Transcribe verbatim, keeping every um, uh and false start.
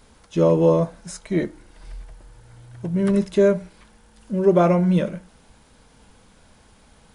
جاوا اسکریپت. خب میبینید که اون رو برام میاره.